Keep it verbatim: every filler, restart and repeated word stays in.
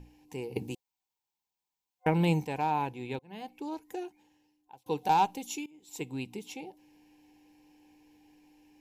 di realmente Radio Yoga Network. Ascoltateci, seguiteci.